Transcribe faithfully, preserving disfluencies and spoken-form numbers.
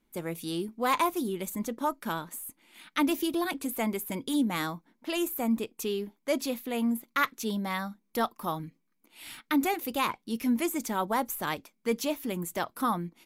the review wherever you listen to podcasts. And if you'd like to send us an email, please send it to the giflings at gmail dot com. And don't forget, you can visit our website, the giflings dot com,